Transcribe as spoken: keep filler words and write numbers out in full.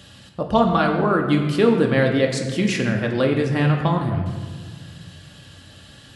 Upon my word, you killed him ere the executioner had laid his hand upon him."